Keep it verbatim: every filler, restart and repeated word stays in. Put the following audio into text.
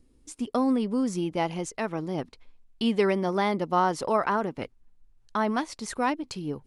It's the only Woozy that has ever lived, either in the land of Oz or out of it. I must describe it to you.